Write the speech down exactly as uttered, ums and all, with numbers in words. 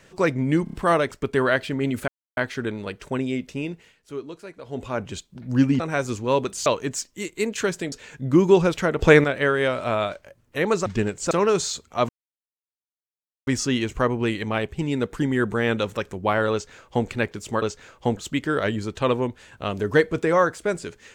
look like new products, but they were actually manufactured in like twenty eighteen. So it looks like the HomePod just really has as well, but still, it's interesting. Google has tried to play in that area. Uh, Amazon didn't. Sonos obviously is probably, in my opinion, the premier brand of like the wireless, home connected, smartless home speaker. I use a ton of them. Um, they're great, but they are expensive.